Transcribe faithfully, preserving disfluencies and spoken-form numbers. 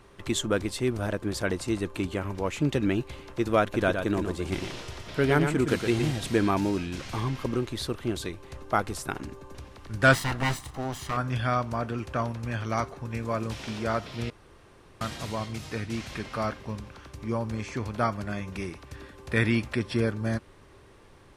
की सुबह के छः, भारत में साढ़े छः, जबकि यहाँ वाशिंगटन में इतवार की रात के नौ बजे हैं। प्रोग्राम शुरू करते हैं हस्बे मामूल अहम खबरों की सुर्खियों से। पाकिस्तान दस अगस्त को सानिहा मॉडल टाउन में हलाक होने वालों की याद में अवामी तहरीक के कारकुन यौम शुहदा मनाएंगे। तहरीक के चेयरमैन